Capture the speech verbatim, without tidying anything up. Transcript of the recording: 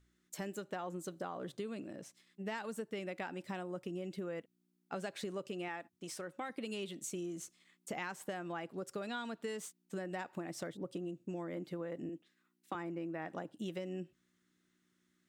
tens of thousands of dollars doing this. And that was the thing that got me kind of looking into it. I was actually looking at these sort of marketing agencies to ask them, like, what's going on with this? So then at that point, I started looking more into it and finding that, like, even